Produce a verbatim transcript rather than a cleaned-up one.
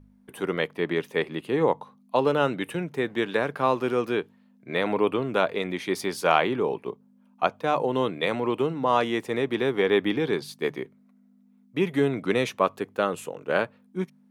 Götürmekte bir tehlike yok. Alınan bütün tedbirler kaldırıldı. Nemrud'un da endişesi zail oldu. Hatta onu Nemrud'un mahiyetine bile verebiliriz dedi. Bir gün güneş battıktan sonra üç